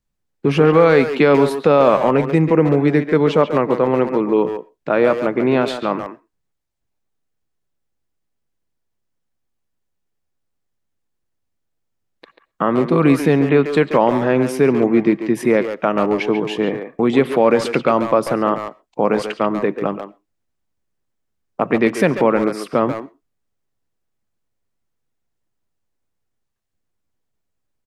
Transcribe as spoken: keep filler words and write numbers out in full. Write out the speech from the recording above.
তুষার ভাই, কি অবস্থা? অনেকদিন পরে মুভি দেখতে বসে আপনার কথা মনে পড়লো, তাই আপনাকে নিয়ে আসলাম। আমি তো রিসেন্টলি হচ্ছে টম হ্যাংস এর মুভি দেখতেছি এক টানা বসে বসে। ওই যে ফরেস্ট গাম্প আছে না, ফরেস্ট গাম্প দেখলাম। আপনি দেখছেন ফরেস্ট গাম্প?